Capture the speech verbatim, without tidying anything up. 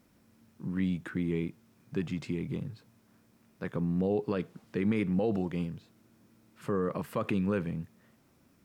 recreate the G T A games. Like a mo like they made mobile games for a fucking living,